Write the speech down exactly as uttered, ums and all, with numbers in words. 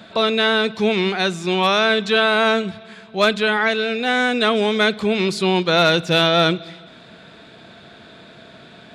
خلقناكم أزواجا وجعلنا نومكم سباتا